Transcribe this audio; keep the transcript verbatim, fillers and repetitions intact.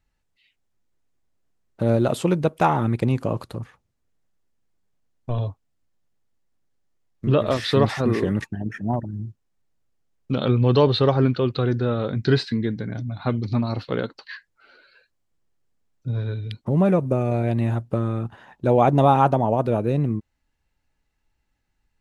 آه لا، سوليد ده بتاع ميكانيكا اكتر. اه. لا مش مش بصراحة مش ال... مش مش عمارة يعني. لا، الموضوع بصراحة اللي انت قلت عليه ده انترستنج جدا، يعني حابب ان انا اعرف عليه اكتر. آه، هو ماله، هبقى يعني هبقى لو قعدنا بقى قعدة مع بعض بعدين